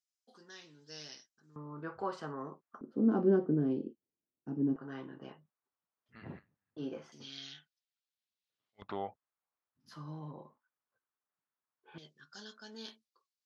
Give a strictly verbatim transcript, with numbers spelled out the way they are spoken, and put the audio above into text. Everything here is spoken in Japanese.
多くないので、あの旅行者もそんな危なくない危なくないので、うん、いいですね。ほど。そう、ね、なかなかね